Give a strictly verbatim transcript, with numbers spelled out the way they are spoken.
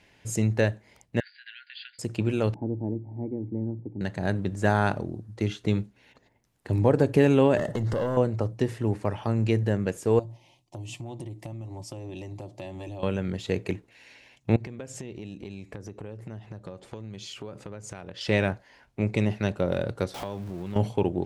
بس انت نفس دلوقتي الشخص الكبير لو اتحدث عليك حاجة بتلاقي نفسك انك قاعد بتزعق وبتشتم. كان برضك كده اللي هو انت اه انت الطفل وفرحان جدا، بس هو انت مش مدرك كم المصايب اللي انت بتعملها ولا المشاكل. ممكن بس ال ال كذكرياتنا احنا كأطفال مش واقفة بس على الشارع. ممكن احنا ك- كأصحاب ونخرج